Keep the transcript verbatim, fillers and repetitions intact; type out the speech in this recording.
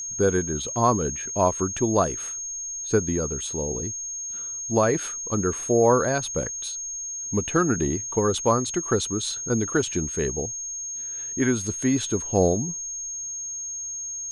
"That it is homage offered to life," said the other slowly. "Life under four aspects. Maternity corresponds to Christmas and the Christian fable. It is the feast of home,